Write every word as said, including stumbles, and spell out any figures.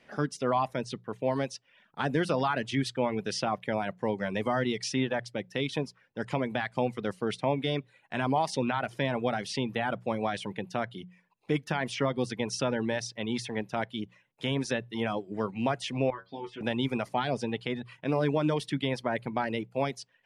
hurts their offensive performance. I, there's a lot of juice going with the South Carolina program. They've already exceeded expectations. They're coming back home for their first home game. And I'm also not a fan of what I've seen data point-wise from Kentucky. Big-time struggles against Southern Miss and Eastern Kentucky, games that, you know, were much more closer than even the finals indicated, and only won those two games by a combined eight points.